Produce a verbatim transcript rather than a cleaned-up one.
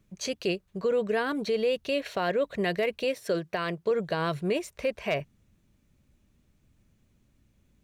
जिके गुरुग्राम जिले के फारुखनगर के सुल्तानपुर गाँव में स्थित है।